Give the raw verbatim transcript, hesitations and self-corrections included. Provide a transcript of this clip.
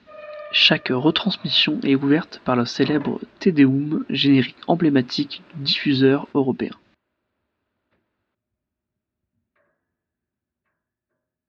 Chaque retransmission est ouverte par le célèbre Te Deum, générique emblématique du diffuseur européen.